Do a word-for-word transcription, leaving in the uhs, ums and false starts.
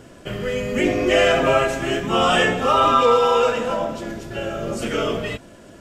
Ring, ring, yeah, march with my